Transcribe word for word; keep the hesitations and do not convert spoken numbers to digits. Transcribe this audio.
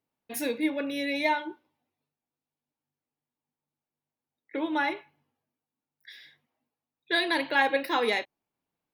หนังสือพิมพ์วันนี้หรือยังรู้ไหมเรื่องนั้นกลายเป็นข่าวใหญ่